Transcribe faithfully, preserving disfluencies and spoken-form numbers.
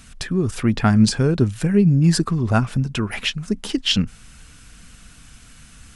two or three times heard a very musical laugh in the direction of the kitchen.